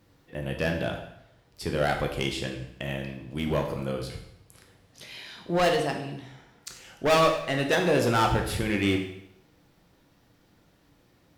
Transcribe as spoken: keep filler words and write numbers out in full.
an addenda to their application, and we welcome those. What does that mean? Well, an addenda is an opportunity